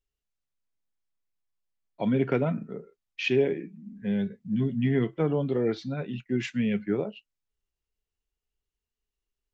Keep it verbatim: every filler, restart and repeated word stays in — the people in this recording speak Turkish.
Amerika'dan e, şeye e, New New York'la Londra arasında ilk görüşmeyi yapıyorlar.